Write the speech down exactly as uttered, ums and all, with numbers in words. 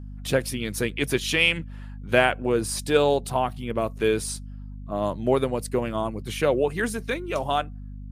texting and saying, it's a shame that was still talking about this uh, more than what's going on with the show. Well, here's the thing, Johan.